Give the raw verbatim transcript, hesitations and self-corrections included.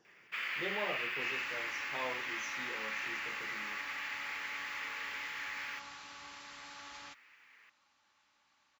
Name one of your closest friends. How is he or she special to you?